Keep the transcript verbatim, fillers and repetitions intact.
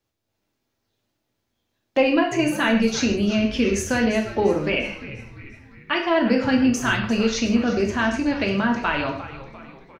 قیمت سنگ چینی کریستال قربه. اگر بخواهیم سنگ‌های چینی را به ترتیب قیمت بیان کنیم